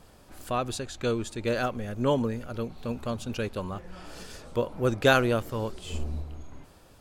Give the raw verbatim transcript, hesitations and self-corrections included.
Five or six goes to get out my head. Normally I don't don't concentrate on that, but with Gary I thought